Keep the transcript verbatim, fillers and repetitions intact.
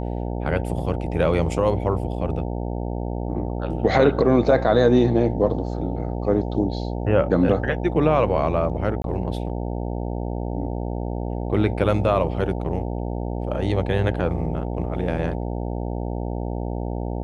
حاجات فخار كتير قوي، مشهور قوي بحوار الفخار ده. ال- بحيرة قارون اللي قلت لك عليها دي هناك برضه في ال- قرية تونس هي جنبها. الحاجات دي كلها على على بحيرة قارون اصلا، كل الكلام ده على بحيرة قارون، فأي مكان هناك هن- هنكون عليها يعني.